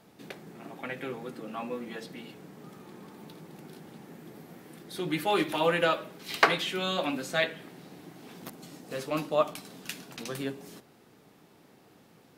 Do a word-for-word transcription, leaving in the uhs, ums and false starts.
uh, connected over to a normal U S B. So before we power it up, make sure on the side there's one port over here.